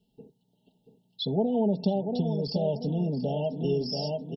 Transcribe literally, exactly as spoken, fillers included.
So what I want to talk to you this afternoon about is